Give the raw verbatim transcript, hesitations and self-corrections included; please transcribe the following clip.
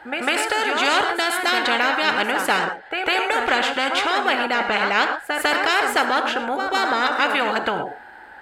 Mister જ્યોર્કનસના જણાવ્યા અનુસાર તેમનો પ્રશ્ન છ મહિના પહેલા સરકાર સમક્ષ મૂકવામાં આવ્યો હતો.